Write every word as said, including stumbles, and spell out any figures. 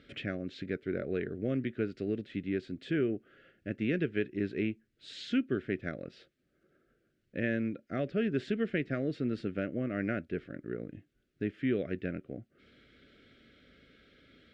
challenge to get through that layer. One, because it's a little tedious, and two, at the end of it is a Super Fatalis. And I'll tell you, the Super Fatalis and this event one are not different, really. They feel identical.